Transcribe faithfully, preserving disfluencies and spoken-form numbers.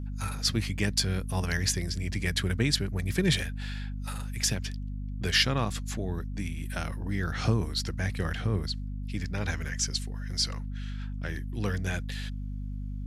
uh, so we could get to all the various things you need to get to in a basement when you finish it. Uh, except the shutoff for the uh, rear hose, the backyard hose, he did not have an access for. And so I learned that